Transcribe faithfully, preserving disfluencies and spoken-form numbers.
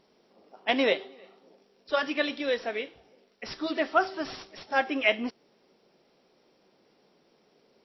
Anyway, so আজিকালি কি হৈছে সাবি স্কুলতে ফার্স্ট স্টার্টিং এডমিশন